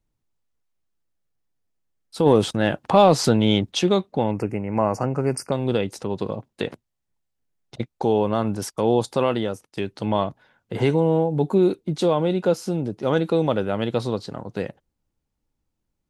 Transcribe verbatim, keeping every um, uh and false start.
そうですね。パースに中学校の時にまあさんかげつかんぐらい行ってたことがあって、結構なんですか、オーストラリアっていうとまあ、英語の、僕一応アメリカ住んでて、アメリカ生まれでアメリカ育ちなので、